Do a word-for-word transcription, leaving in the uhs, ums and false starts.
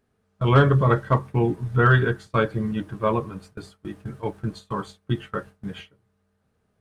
I learned about a couple very exciting new developments this week in open source speech recognition.